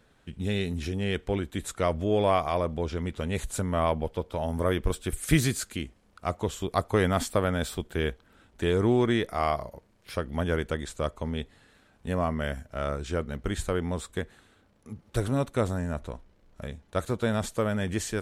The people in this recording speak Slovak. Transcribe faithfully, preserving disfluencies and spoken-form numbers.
nie, že nie je politická vôľa, alebo že my to nechceme, alebo toto. On vraví proste fyzicky, ako, sú, ako je nastavené sú tie, tie rúry a však Maďari takisto ako my nemáme uh, žiadne prístavy morské, tak sme odkázaní na to. Hej. Tak toto je nastavené desať